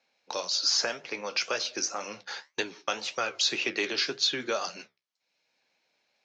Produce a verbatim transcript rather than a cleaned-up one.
Gaußes Sampling und Sprechgesang nimmt manchmal psychedelische Züge an.